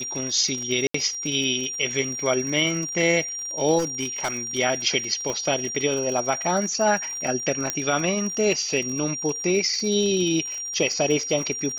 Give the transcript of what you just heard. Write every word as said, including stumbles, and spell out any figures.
consiglieresti eventualmente o di cambiare, cioè di spostare il periodo della vacanza, e alternativamente, se non potessi, cioè saresti anche più